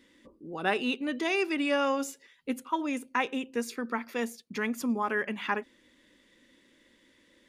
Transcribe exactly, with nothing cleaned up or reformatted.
What I eat in a day videos. It's always, I ate this for breakfast, drank some water, and had a